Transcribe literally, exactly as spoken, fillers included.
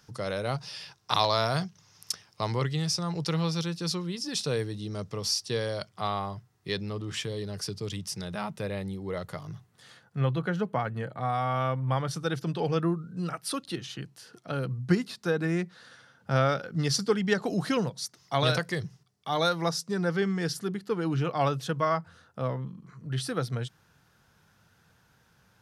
Carrera, ale Lamborghini se nám utrhlo ze řetězu víc, když tady vidíme prostě a jednoduše, jinak se to říct nedá, terénní urakán. No to každopádně a máme se tady v tomto ohledu na co těšit. Byť tedy, mně se to líbí jako úchylnost, ale, taky. ale vlastně nevím, jestli bych to využil, ale třeba, když si vezmeš,